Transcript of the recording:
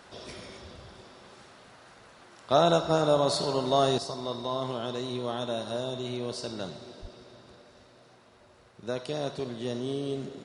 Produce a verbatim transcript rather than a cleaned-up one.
قال قال رسول الله صلى الله عليه وعلى آله وسلم: زكاة الجنين